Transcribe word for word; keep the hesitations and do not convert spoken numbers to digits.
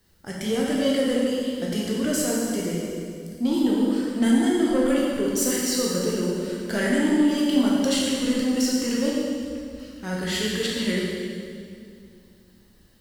ಅತಿಯಾದ ವೇಗದಲ್ಲಿ ಅತಿ ದೂರ ಸಾಗುತ್ತಿದೆ. ನೀನು ನನ್ನನ್ನು ಹೊಗಳಿ ಪ್ರೋತ್ಸಾಹಿಸುವ ಬದಲು ಕರ್ಣನನ್ನು ಏಕೆ ಮತ್ತಷ್ಟು ಹುರಿದುಂಬಿಸುತ್ತಿರುವೆ? ಆಗ ಶ್ರೀಕೃಷ್ಣ ಹೇಳಿ